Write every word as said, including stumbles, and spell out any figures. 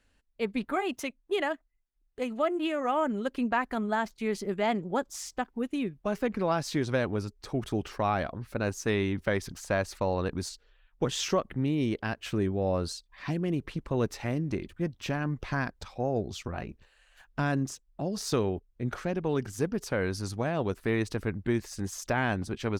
it'd be great to, you know, like one year on, looking back on last year's event, what stuck with you? Well, I think the last year's event was a total triumph, and I'd say very successful. And it was, what struck me actually was how many people attended. We had jam-packed halls, right? And also incredible exhibitors as well, with various different booths and stands, which I was